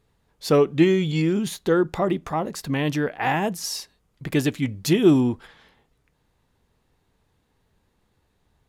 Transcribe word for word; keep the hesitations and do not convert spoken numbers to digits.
So do you use third-party products to manage your ads? Because if you do,